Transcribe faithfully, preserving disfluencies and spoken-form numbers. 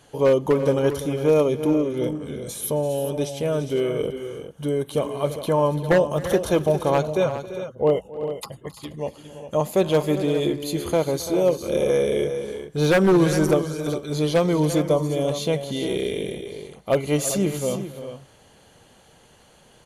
euh, Golden Retriever et tout, euh, sont des chiens de, de qui ont, qui ont un bon, un très très bon caractère. Ouais, ouais, effectivement. Et en fait, j'avais des petits frères et sœurs et j'ai jamais osé, j'ai jamais osé d'amener un chien qui est agressif.